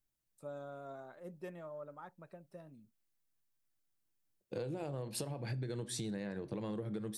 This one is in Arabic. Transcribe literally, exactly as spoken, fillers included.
فايه الدنيا ولا معاك مكان تاني؟ آه، لا انا بصراحه بحب جنوب سيناء يعني، وطالما هنروح جنوب